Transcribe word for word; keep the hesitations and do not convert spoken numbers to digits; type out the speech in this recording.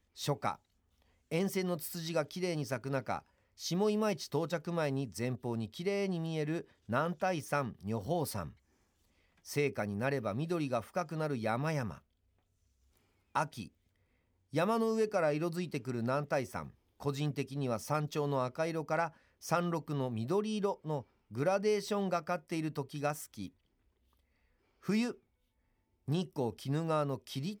初夏、沿線のツツジがきれいに咲く中、下今市到着前に前方にきれいに見える男体山、女峰山。盛夏になれば緑が深くなる山々。秋、山の上から色づいてくる男体山。個人的には山頂の赤色から山麓の緑色のグラデーションがかっている時が好き。冬、日光鬼怒川のキリッ